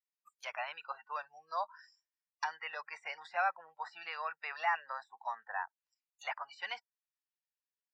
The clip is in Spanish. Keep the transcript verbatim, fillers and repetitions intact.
y académicos de todo el mundo ante lo que se denunciaba como un posible golpe blando en su contra. Las condiciones